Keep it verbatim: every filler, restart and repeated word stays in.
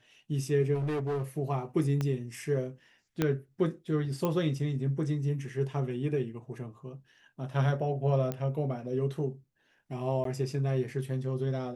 一些这个内部的孵化，不仅仅是就不就是搜索引擎已经不仅仅只是它唯一的一个护城河啊，它还包括了它购买的 YouTube，然后而且现在也是全球最大的